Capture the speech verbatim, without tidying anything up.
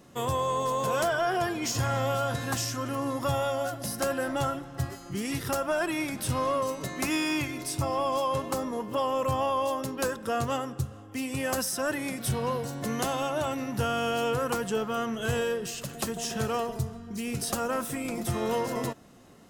ای شهر شلوغ از دل من، بی خبری تو، بی تابم و باران به غمم، بی اثری تو. من در عجبم عشق که چرا بی طرفی تو.